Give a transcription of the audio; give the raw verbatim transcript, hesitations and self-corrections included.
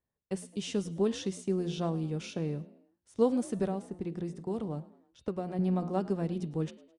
Эс еще с большей силой сжал ее шею, словно собирался перегрызть горло, чтобы она не могла говорить больше.